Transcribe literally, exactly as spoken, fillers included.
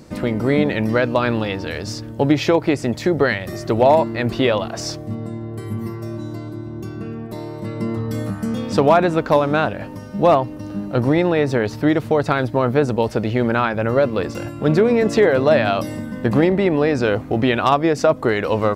between green and red line lasers. We'll be showcasing two brands, DeWalt and P L S. So why does the color matter? Well, a green laser is three to four times more visible to the human eye than a red laser. When doing interior layout, the green beam laser will be an obvious upgrade over